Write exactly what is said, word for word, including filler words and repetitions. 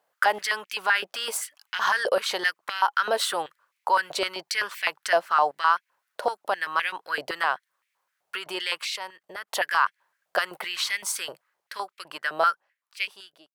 conjunctivitis, ꯑꯍꯜ ꯑꯣꯏꯁꯜꯂꯛꯄ ꯑꯃꯁꯨꯡ congenital factor ꯐꯥꯎꯕ ꯊꯣꯛꯄꯅ ꯃꯔꯝ ꯑꯣꯏꯗꯨꯅ ꯄ꯭ꯔꯤꯗꯤꯂꯦꯛꯁꯟ ꯅꯠꯇ꯭ꯔꯒ ꯀꯟꯀ꯭ꯔꯤꯁꯟꯁꯤꯡ ꯊꯣꯛꯄꯒꯤꯗꯃꯛ ꯆꯍꯤꯒꯤ